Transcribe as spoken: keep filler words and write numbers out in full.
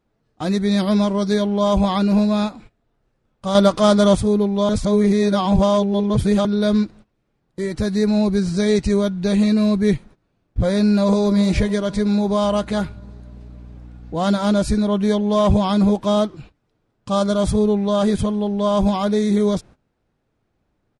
عن ابن عمر رضي الله عنهما قال قال رسول الله سويه دعوها الله سهلم ائتدموا بالزيت وادهنوا به فإنه من شجرة مباركة. وعن أنس رضي الله عنه قال قال رسول الله صلى الله عليه وسلم